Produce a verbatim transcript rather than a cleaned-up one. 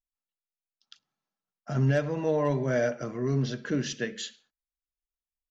I'm never more aware of a room's acoustics